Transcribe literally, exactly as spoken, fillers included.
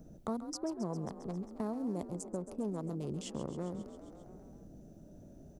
On his way home that night, Alan met his Bill King on the main shore road.